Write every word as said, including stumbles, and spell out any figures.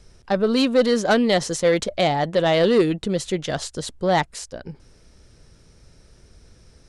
I believe it is unnecessary to add that I allude to Mister Justice Blackstone.